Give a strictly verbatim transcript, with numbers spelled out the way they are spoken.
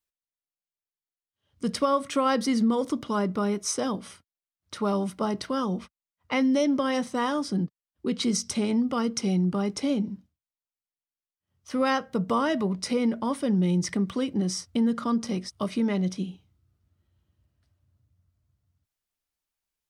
The twelve tribes is multiplied by itself, twelve by twelve, and then by a thousand, which is ten by ten by ten. Throughout the Bible, ten often means completeness in the context of humanity.